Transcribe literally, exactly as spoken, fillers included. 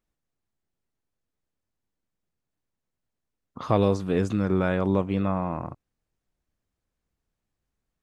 خلاص بإذن الله، يلا بينا.